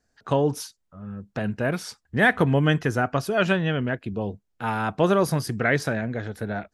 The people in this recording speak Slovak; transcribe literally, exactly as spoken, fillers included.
Colts uh, Panthers. V nejakom momente zápasu, ja už ani neviem, aký bol. A pozrel som si Brycea Younga, že teda